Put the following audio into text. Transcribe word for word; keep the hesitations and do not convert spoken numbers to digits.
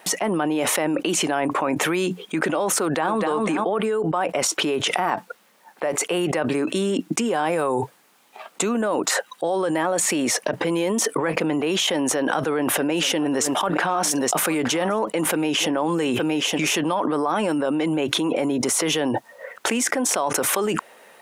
and Money F M eighty-nine point three. You can also download the Audio by S P H app. That's A W E D I O. Do note, all analyses, opinions, recommendations, and other information in this podcast are for your general information only. You should not rely on them in making any decision. Please consult a fully